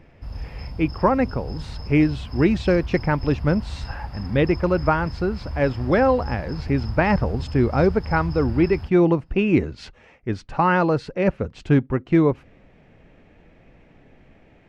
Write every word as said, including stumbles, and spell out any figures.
He chronicles his research accomplishments and medical advances, as well as his battles to overcome the ridicule of peers, his tireless efforts to procure